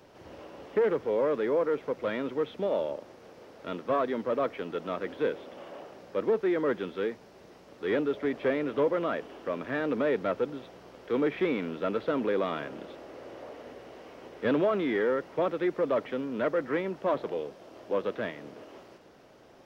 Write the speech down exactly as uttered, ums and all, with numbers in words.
Heretofore, the orders for planes were small, and volume production did not exist. But with the emergency, the industry changed overnight from handmade methods to machines and assembly lines. In one year, quantity production never dreamed possible was attained.